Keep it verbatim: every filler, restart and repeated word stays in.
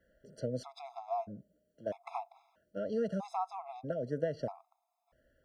从世界上来看，那因为他杀错人，那我就在想，